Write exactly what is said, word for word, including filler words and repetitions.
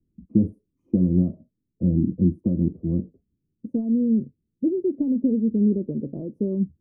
just showing up and, and starting to work. So, I mean, this is just kind of crazy for me to think about. So